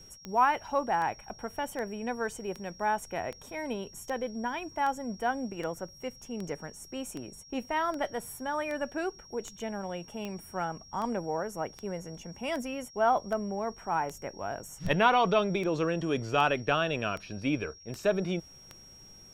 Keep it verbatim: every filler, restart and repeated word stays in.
Wyatt Hoback, a professor of the University of Nebraska at Kearney, studied nine thousand dung beetles of fifteen different species. He found that the smellier the poop, which generally came from omnivores like humans and chimpanzees, well, the more prized it was. And not all dung beetles are into exotic dining options either. In seventeen